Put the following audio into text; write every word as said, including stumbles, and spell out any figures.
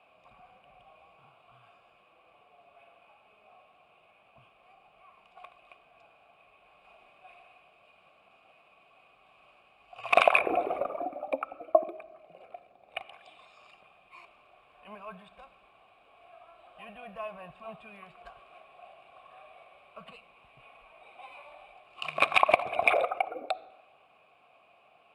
Let me hold your stuff. You do a dive and swim to your stuff. Okay.